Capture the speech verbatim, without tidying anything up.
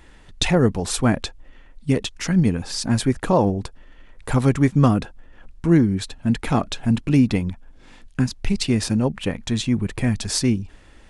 terrible sweat, yet tremulous as with cold, covered with mud, bruised and cut and bleeding, as piteous an object as you would care to see.